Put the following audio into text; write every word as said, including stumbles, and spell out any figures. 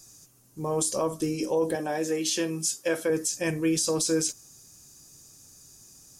most of the organization's efforts and resources.